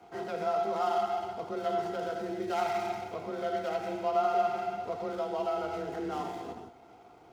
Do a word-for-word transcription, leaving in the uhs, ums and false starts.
محدثاتها وكل محدثة بدعة وكل بدعة ضلالة وكل ضلالة في النار.